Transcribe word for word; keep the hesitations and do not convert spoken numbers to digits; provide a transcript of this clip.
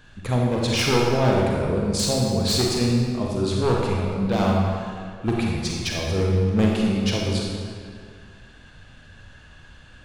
Come but a short while ago, and some were sitting, others walking up and down, looking at each other and making each other's